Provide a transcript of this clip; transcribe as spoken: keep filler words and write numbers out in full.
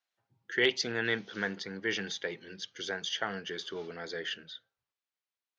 Creating and implementing vision statements presents challenges to organizations.